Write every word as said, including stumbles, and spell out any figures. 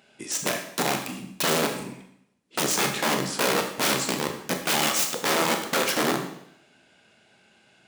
Is that body turning? His internal self is your past out true.